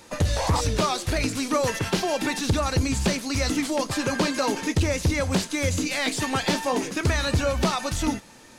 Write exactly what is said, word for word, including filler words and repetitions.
Cigars, paisley robes, four bitches guarded me safely as we walked to the window. The cashier was scared, she asked for my info. The manager arrived with two